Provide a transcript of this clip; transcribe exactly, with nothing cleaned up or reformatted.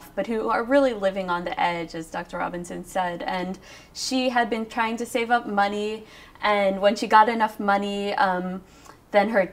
but who are really living on the edge, as Doctor Robinson said. And she had been trying to save up money, and when she got enough money, um, then her